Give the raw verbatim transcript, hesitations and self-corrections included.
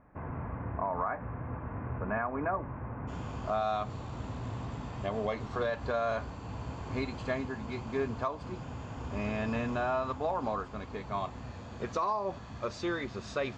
All right, so now we know. Uh, now we're waiting for that uh, heat exchanger to get good and toasty, and then uh, the blower motor is going to kick on. It's all a series of safe